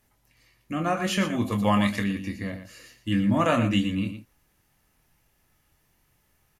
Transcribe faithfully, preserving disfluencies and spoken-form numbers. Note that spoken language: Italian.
Non ha ricevuto buone critiche, il Morandini